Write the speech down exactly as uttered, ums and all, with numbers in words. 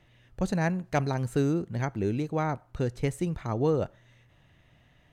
เพราะฉะนั้นกำลังซื้อนะครับหรือเรียกว่า purchasing power